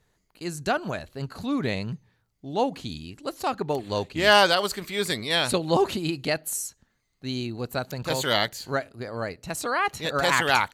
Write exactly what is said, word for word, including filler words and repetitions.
is done with, including Loki. Let's talk about Loki. Yeah, that was confusing. Yeah. So Loki gets the what's that thing called? Tesseract. Right. Right. Tesseract. Yeah, or Tesseract. Act?